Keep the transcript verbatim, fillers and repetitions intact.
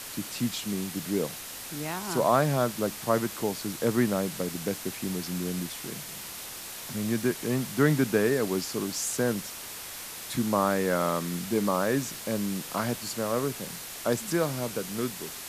to teach me the drill. Yeah. So I had like private courses every night by the best perfumers in the industry. I mean, you during the day, I was sort of sent to my um, demise, and I had to smell everything. I still have that notebook.